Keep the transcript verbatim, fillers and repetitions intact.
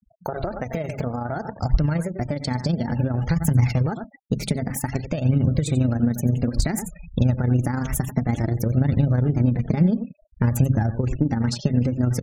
гуравдугаар батарей электр руу ороод optimized battery charging хэрэг унтаацсан байх юм бол идэвхжүүлээд асах хэрэгтэй. Энэ нь өдөр шөнийн гормоор зэмлдэг учраас энэ гормыг заавал хасаалттай байлгахыг зөвлөмөр. Энэ горм таны батарейны цэник гүйлтэнд маш ихээр нөлөөлнө